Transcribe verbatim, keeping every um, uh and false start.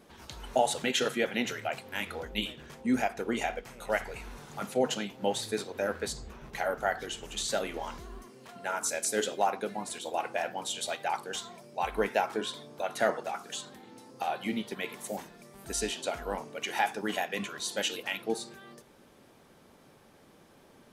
Also, make sure if you have an injury like ankle or knee, you have to rehab it correctly. Unfortunately, most physical therapists, chiropractors will just sell you on nonsense. There's a lot of good ones, there's a lot of bad ones, just like doctors. A lot of great doctors, a lot of terrible doctors. Uh, you need to make informed decisions on your own, but you have to rehab injuries, especially ankles.